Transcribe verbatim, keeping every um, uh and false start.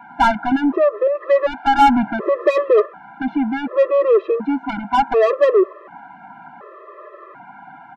कारखान्यांचे वेगवेगळे तरा विकसित झाले तशी वेगवेगळी रेशींची स्वरूपात तयार झाली.